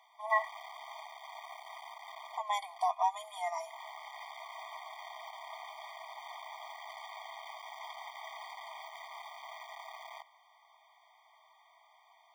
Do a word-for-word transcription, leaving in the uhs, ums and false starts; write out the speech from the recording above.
นะทำไมถึงตอบว่าไม่มีอะไร